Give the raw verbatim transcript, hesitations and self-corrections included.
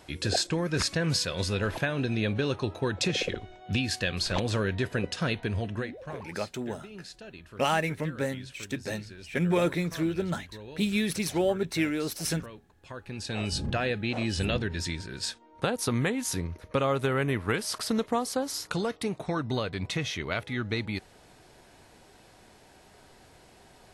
to store the stem cells that are found in the umbilical cord tissue. These stem cells are a different type and hold great promise. He got to work, gliding from bench to bench and working through the night. He used his raw materials to synthesize Parkinson's, diabetes, and other diseases. That's amazing. But are there any risks in the process? Collecting cord blood and tissue after your baby